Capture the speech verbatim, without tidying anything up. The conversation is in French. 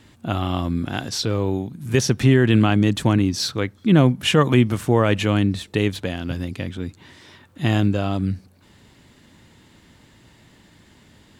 Um, so this appeared in my mid-twenties, like, you know, shortly before I joined Dave's band, I think, actually. And um,